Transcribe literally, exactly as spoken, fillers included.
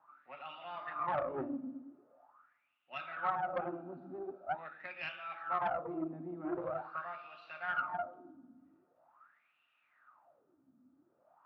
والأمراض المعروفة، وأن الواجب على المسلم أن يتبع ما أخبر به النبي عليه الصلاة والسلام